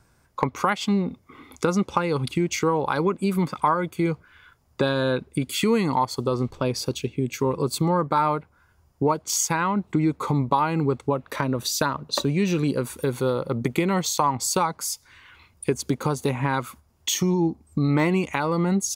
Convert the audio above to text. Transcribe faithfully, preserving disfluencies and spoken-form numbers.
compression doesn't play a huge role. I would even argue that EQing also doesn't play such a huge role. It's more about what sound do you combine with what kind of sound. So usually if, if a, a beginner song sucks, it's because they have too many elements